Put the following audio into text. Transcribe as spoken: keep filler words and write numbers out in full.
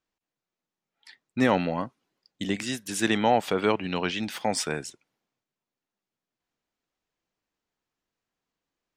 Néanmoins, il existe des éléments en faveur d'une origine française.